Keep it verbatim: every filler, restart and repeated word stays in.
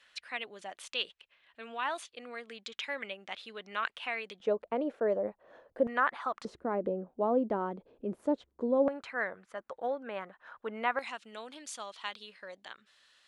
his credit was at stake, and whilst inwardly determining that he would not carry the joke any further, could not help describing Wali Dad in such glowing terms that the old man would never have known himself had he heard them.